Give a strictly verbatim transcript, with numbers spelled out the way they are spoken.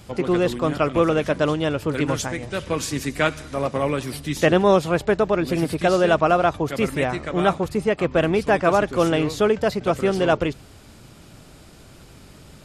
actitudes contra el pueblo de Cataluña en los últimos años. Tenemos respeto por el significado de la palabra justicia, una justicia que permita acabar con la insólita situación de la prisión